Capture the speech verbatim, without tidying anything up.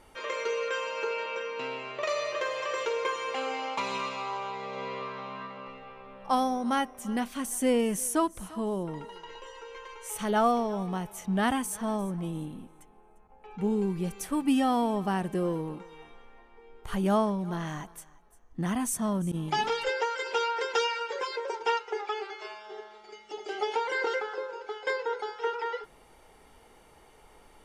آمد نفس صبح و سلامت نرسانید، بوی تو بیاورد و پیامت نرسانید.